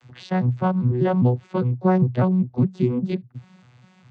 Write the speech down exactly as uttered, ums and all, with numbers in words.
Sản phẩm là một phần quan trọng của chiến dịch.